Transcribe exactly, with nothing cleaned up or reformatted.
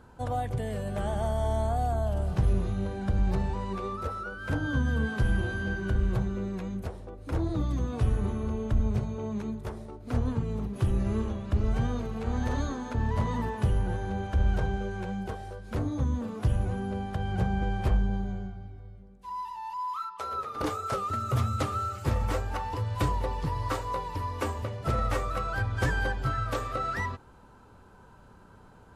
वाटला